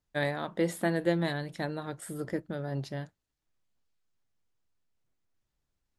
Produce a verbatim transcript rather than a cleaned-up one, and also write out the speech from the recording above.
Ya beş sene deme, yani kendine haksızlık etme bence.